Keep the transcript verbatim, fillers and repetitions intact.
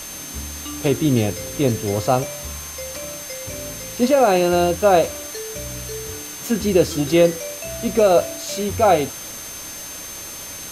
可以避免电灼伤。接下来呢，在刺激的时间，一个膝盖